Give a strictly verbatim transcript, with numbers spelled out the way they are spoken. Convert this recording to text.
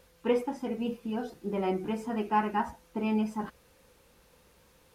Presta servicios de la empresa de cargas Trenes Argentinos.